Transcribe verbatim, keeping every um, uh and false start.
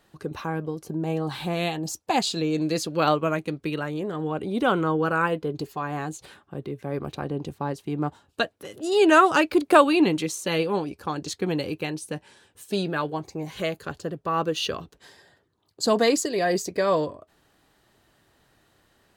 comparable to male hair, and especially in this world when I can be like, you know what, you don't know what I identify as. I do very much identify as female, but you know, I could go in and just say, oh, you can't discriminate against a female wanting a haircut at a barber shop. So basically I used to go